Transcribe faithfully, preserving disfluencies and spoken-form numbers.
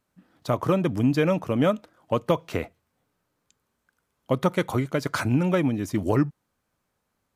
자, 그런데 문제는 그러면 어떻게 어떻게 거기까지 갔는가의 문제에서 월